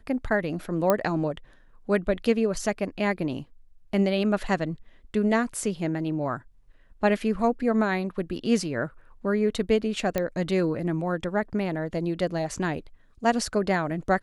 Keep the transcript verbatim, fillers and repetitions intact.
second parting from Lord Elmwood would but give you a second agony. In the name of heaven, do not see him any more. But if you hope your mind would be easier were you to bid each other adieu in a more direct manner than you did last night, let us go down and breakfast